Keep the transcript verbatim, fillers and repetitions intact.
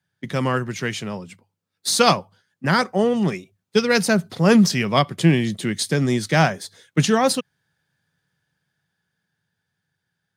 become arbitration eligible. So not only do the Reds have plenty of opportunity to extend these guys, but you're also